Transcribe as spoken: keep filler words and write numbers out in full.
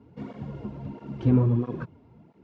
獣の